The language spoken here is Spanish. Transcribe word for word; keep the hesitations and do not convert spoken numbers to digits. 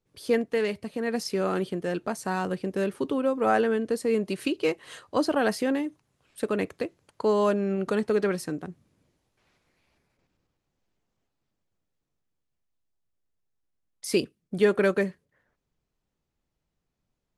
gente de esta generación, gente del pasado, gente del futuro, probablemente se identifique o se relacione, se conecte con, con esto que te presentan. Sí, yo creo que